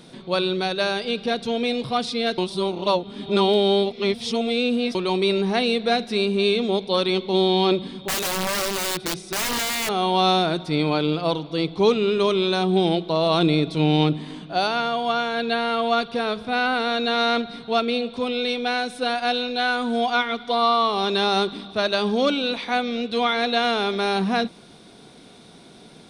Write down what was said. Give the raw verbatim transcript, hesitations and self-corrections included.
والملائكة من خشية سروا نوقف شميه من هيبته مطرقون وله ما في السماوات والأرض كل له قانتون آوانا وكفانا ومن كل ما سألناه أعطانا فله الحمد على ما هدى